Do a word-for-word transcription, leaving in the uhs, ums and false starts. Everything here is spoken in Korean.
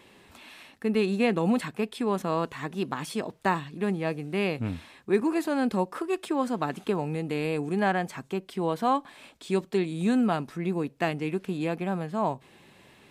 근데 이게 너무 작게 키워서 닭이 맛이 없다 이런 이야기인데 음. 외국에서는 더 크게 키워서 맛있게 먹는데 우리나라는 작게 키워서 기업들 이윤만 불리고 있다. 이제 이렇게 이야기를 하면서